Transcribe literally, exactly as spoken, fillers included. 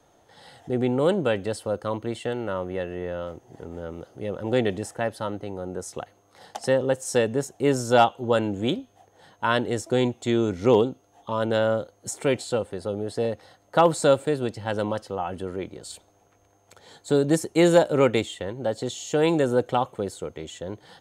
may be known, but just for completion, now we are, uh, um, we are I am going to describe something on this slide. So, let us say this is uh, one wheel and is going to roll on a straight surface, or we say curved surface which has a much larger radius. So, this is a rotation, that is showing there is a clockwise rotation,